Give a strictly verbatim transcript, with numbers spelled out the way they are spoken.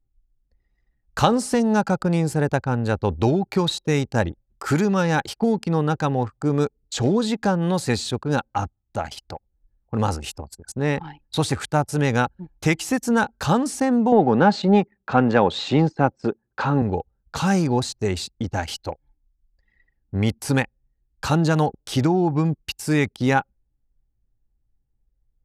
感染が確認された患者と同居していたり、車や飛行機の中も含む長時間の接触があった人。これまず一つですね。はい、そして二つ目が、うん、適切な感染防護なしに患者を診察、看護、介護していた人。三つ目、患者の気道分泌液や